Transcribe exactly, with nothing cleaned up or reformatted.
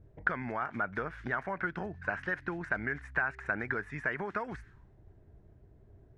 Comme moi, Mapdoff, ils en font un peu trop. Ça se lève tôt, ça multitask, ça négocie, ça y va au toast.